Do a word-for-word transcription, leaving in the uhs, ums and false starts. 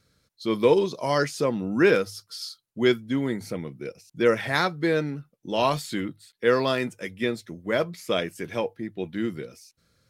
So those are some risks with doing some of this. There have been lawsuits, airlines against websites that help people do this.